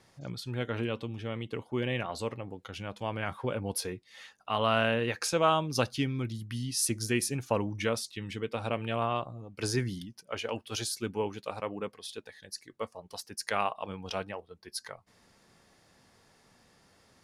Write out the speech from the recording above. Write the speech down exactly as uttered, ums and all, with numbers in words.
Já myslím, že každý na to můžeme mít trochu jiný názor, nebo každý na to máme nějakou emoci, ale jak se vám zatím líbí Six Days in Fallujah s tím, že by ta hra měla brzy vyjít a že autoři slibujou, že ta hra bude prostě technicky úplně fantastická a mimořádně autentická?